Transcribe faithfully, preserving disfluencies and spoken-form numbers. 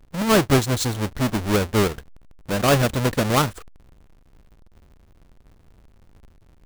My business is with people who have dirt, and I have to make them laugh.